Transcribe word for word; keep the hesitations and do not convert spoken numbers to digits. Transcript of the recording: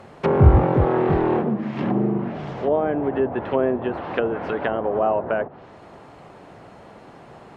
One, we did the twins just because it's a kind of a wow effect.